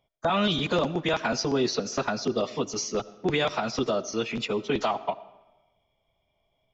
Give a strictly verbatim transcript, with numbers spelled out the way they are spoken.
当一个目标函数为损失函数的赋值时，目标函数的值寻求最大化。